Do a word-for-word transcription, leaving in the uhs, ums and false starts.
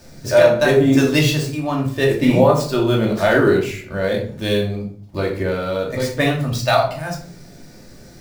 It's got uh, that he, delicious E one fifty. If he wants to live in Irish, right, then like... Uh, Expand like, from stout cask?